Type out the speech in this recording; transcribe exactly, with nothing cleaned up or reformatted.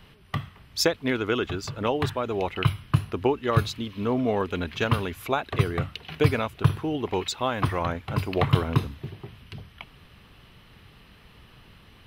Set near the villages and always by the water, the boatyards need no more than a generally flat area big enough to pool the boats high and dry and to walk around them.